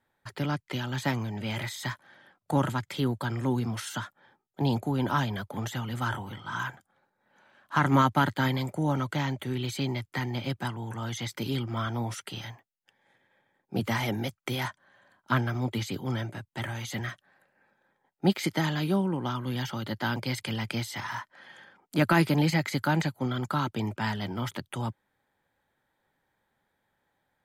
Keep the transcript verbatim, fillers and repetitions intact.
Ahti lattialla sängyn vieressä, korvat hiukan luimussa, niin kuin aina kun se oli varuillaan. Harmaapartainen kuono kääntyili sinne tänne epäluuloisesti ilmaan nuuskien. Mitä hemmettiä, Anna mutisi unenpöpperöisenä. Miksi täällä joululauluja soitetaan keskellä kesää, ja kaiken lisäksi kansakunnan kaapin päälle nostettua